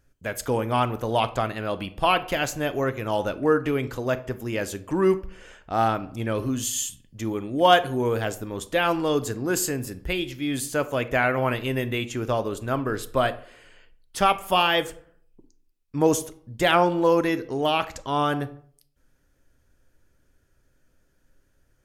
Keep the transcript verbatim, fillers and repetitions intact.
that's going on with the Locked On M L B Podcast Network and all that we're doing collectively as a group. Um, you know, who's doing what, who has the most downloads and listens and page views, stuff like that. I don't want to inundate you with all those numbers, but top five most downloaded Locked On